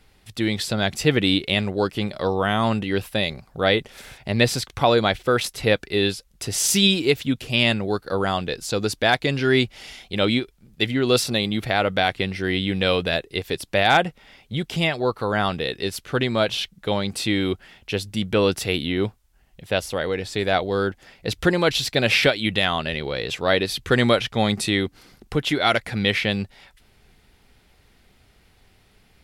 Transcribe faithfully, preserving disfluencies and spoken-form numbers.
doing some activity and working around your thing, right? And this is probably my first tip, is to see if you can work around it. So this back injury, you know, you if you're listening and you've had a back injury, you know that if it's bad, you can't work around it. It's pretty much going to just debilitate you, if that's the right way to say that word. It's pretty much just going to shut you down anyways, right? It's pretty much going to put you out of commission